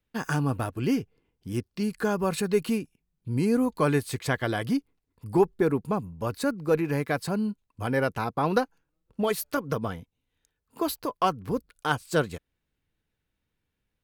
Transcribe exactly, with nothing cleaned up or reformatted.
आमाबाबुले यतिका वर्षदेखि मेरो कलेज शिक्षाका लागि गोप्य रूपमा बचत गरिरहेका छन् भनेर थाहा पाउँदा म स्तब्ध भएँ। कस्तो अद्भुत आश्चर्य!